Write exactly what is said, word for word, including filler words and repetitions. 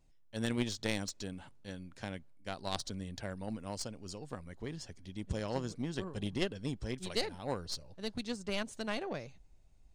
And then we just danced and and kind of got lost in the entire moment. And all of a sudden it was over. I'm like, wait a second, did he play all of his music? But he did. I think he played for he like did. an hour or so. I think we just danced the night away.